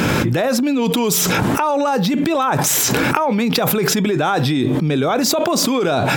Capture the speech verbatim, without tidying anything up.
dez minutos, aula de Pilates. Aumente a flexibilidade, melhore sua postura